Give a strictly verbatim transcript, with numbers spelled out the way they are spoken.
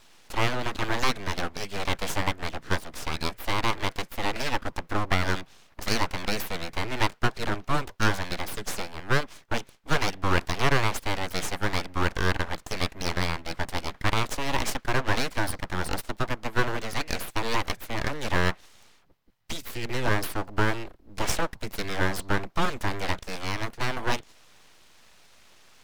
rájön nekem a legnagyobb ígéret és a legnagyobb hazugság egyszerre, mert egyszerűen évek óta próbálom az életem részévé tenni, mert papíron pont az, amire szükségem van, hogy van egy bolt a nyaralás tervezése, van egy bolt arra, hogy kinek milyen ajándékot vegyek karácsonyra, és akkor abban létrehozogatom az oszlopokat, de valahogy az egész felület egyszerűen annyira pici nüanszokban, de sok pici nüanszban pont annyira kényelmetlen, hogy